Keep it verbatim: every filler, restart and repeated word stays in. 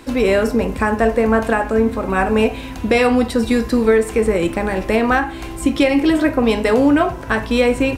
videos, me encanta el tema, trato de informarme, veo muchos youtubers que se dedican al tema. Si quieren que les recomiende uno, aquí ahí sí